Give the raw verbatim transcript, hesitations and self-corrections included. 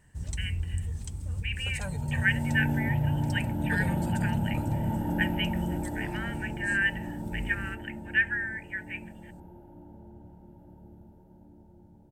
maybe try to do that for yourself, like journal about like I'm thankful for my mom, my dad, my job, like whatever you're thankful for.